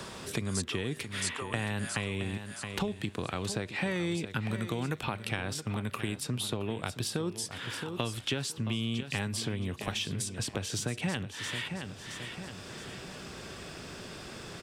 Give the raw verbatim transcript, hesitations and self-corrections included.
thingamajig, and I told people, I was like, hey, I'm gonna go on a podcast, I'm gonna create some solo episodes of just me answering your questions as best as I can.